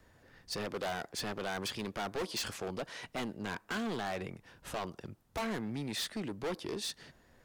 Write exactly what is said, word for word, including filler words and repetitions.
Ze hebben daar, ze hebben daar misschien een paar botjes gevonden. En naar aanleiding van een paar minuscule botjes